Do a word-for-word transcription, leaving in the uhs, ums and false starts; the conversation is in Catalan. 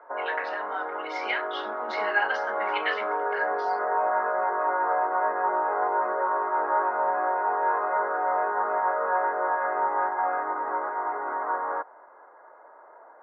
i la caserna de policia són considerades també fites importants.